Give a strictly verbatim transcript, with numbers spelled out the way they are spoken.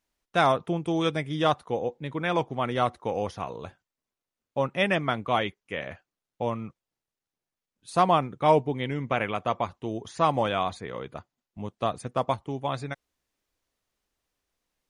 tämä tuntuu jotenkin jatko, niin kuin elokuvan jatko-osalle. On enemmän kaikkea. On saman kaupungin ympärillä tapahtuu samoja asioita, mutta se tapahtuu vain siinä